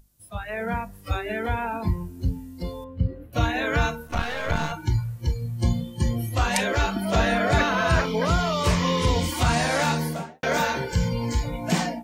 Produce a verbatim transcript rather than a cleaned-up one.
Fire up, fire up. Fire up, fire up. Fire up, fire up. Whoa. Fire up, fire up.